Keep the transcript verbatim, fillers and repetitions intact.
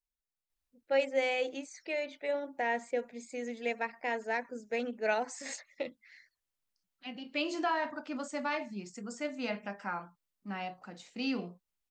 Pois é, isso que eu ia te perguntar, se eu preciso de levar casacos bem grossos. É, depende da época que você vai vir. Se você vier para cá na época de frio,